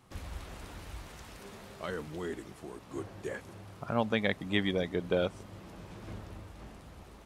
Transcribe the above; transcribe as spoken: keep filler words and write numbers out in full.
I am waiting for a good death. I don't think I could give you that good death.